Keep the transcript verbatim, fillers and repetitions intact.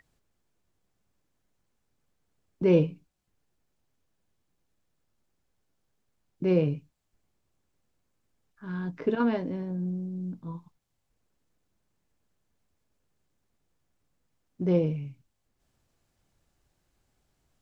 네, 네. 아, 그러면은, 어, 네.